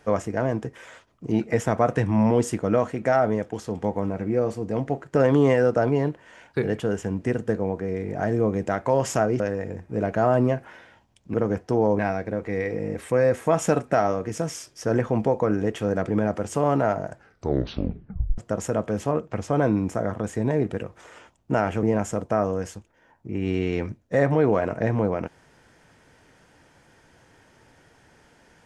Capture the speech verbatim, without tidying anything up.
básicamente. Y esa parte es muy psicológica, a mí me puso un poco nervioso, te da un poquito de miedo también, el Sí. hecho de sentirte como que algo que te acosa, ¿viste? De, de la cabaña. Creo que estuvo, nada, creo que fue, fue acertado. Quizás se aleja un poco el hecho de la primera persona, Estamos en- tercera perso- persona en sagas Resident Evil, pero nada, yo bien acertado eso. Y es muy bueno, es muy bueno.